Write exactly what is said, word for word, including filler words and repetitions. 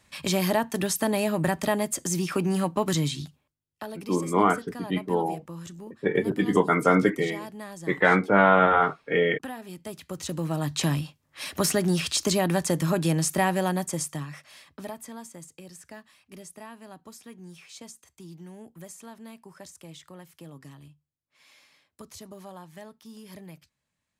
že hrad dostane jeho bratranec z východního pobřeží. Ale když se ¿no? ese típico, pohřbu, ese, ese típico cantante que, que canta... Eh... Právě teď potřebovala čaj. Posledních dvacet čtyři hodin strávila na cestách. Vracela se z Irska, kde strávila posledních šest týdnů ve slavné kuchařské škole v Kilogali. Potřebovala velký hrnek.